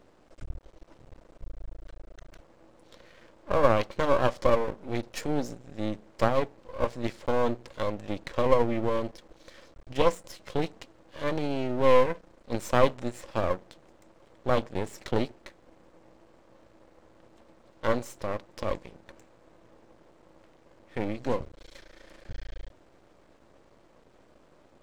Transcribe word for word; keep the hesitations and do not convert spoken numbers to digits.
Alright, now after we choose the type of the font and the color we want, just click anywhere inside this heart, like this, click and start typing. Here we go.